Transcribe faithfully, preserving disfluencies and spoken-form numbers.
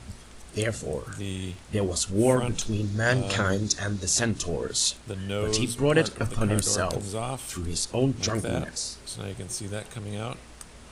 Therefore, the there was war front, between mankind uh, and the centaurs, the but he brought it upon himself through his own like drunkenness. That. So now you can see that coming out.